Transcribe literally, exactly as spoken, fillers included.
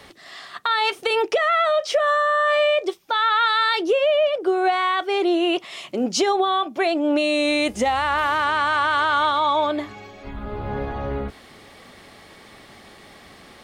I think I'll try defying gravity, and you won't bring me down.